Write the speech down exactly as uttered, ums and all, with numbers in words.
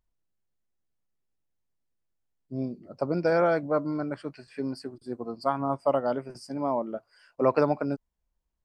مم. طب انت ايه رايك بقى، بما انك شفت فيلم سيكو سيكو، تنصحني ان انا اتفرج عليه في السينما، ولا ولو كده ممكن